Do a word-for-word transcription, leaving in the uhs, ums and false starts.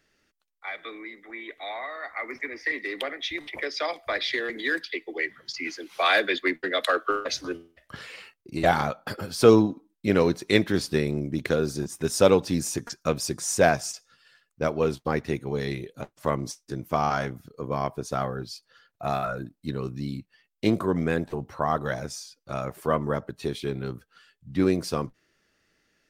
I believe we are. I was going to say, Dave, why don't you kick us off by sharing your takeaway from season five as we bring up our rest of the day? Yeah. So, you know, it's interesting because it's the subtleties of success that was my takeaway from season five of Office Hours. Uh, you know, the incremental progress uh, from repetition of doing something